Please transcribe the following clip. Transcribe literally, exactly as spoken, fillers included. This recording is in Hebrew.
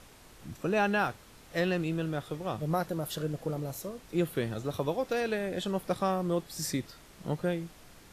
מפעלי ענק, אין להם אימייל מהחברה. ומה אתם מאפשרים לכולם לעשות? יפה, אז לחברות האלה יש לנו הבטחה מאוד בסיסית, אוקיי?